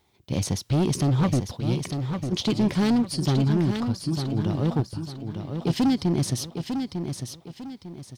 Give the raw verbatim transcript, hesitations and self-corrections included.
Der S S P ist ein Hobbyprojekt und steht in keinem Zusammenhang mit Kosmos oder Europa. Ihr findet den S S P